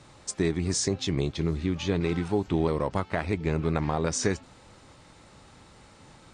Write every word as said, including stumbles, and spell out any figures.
Esteve recentemente no Rio de Janeiro e voltou à Europa carregando na mala